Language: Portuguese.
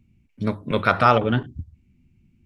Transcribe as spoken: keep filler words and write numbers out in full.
No, no catálogo, né?